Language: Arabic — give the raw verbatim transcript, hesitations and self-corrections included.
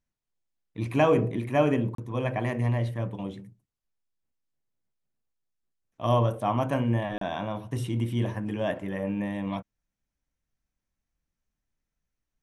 الكلاود الكلاود اللي كنت بقول لك عليها دي هناقش فيها بروجكت. اه بس عامة آه، انا ما حطيتش ايدي فيه لحد دلوقتي لان